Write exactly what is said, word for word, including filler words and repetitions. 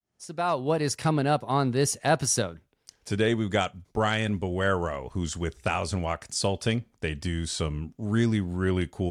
It's about what is coming up on this episode. Today, we've got Brian Boero, who's with Thousand Watt Consulting. They do some really, really cool